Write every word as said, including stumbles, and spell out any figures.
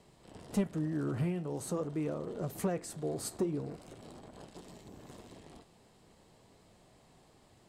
temper your handle so it'll be a, a flexible steel.